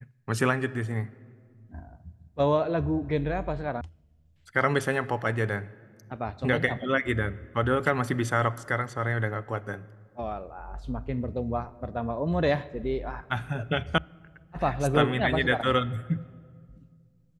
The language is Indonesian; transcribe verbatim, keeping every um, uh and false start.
Masih lanjut di sini. Nah, bawa lagu genre apa sekarang? Sekarang biasanya pop aja Dan. Apa? Nggak Contohnya kayak apa? dulu lagi Dan. Kalau dulu kan masih bisa rock, sekarang suaranya udah nggak kuat Dan. Oh alah, semakin bertambah bertambah umur ya. Jadi ah, apa lagu-lagunya apa Staminanya udah sekarang? turun.